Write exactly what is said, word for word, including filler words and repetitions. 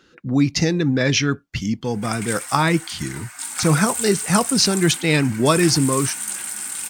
we tend to measure people by their I Q. So help me, help us understand what is emotion.